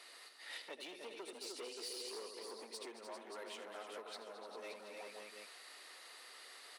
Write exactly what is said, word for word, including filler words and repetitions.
Now, do you think those mistakes or people being steered in the wrong direction or not focusing on one thing